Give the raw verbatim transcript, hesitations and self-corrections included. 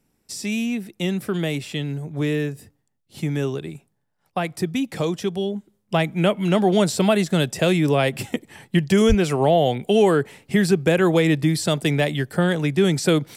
receive information with humility. Like, to be coachable, like, no, number one, somebody's going to tell you, like, you're doing this wrong, or here's a better way to do something that you're currently doing. So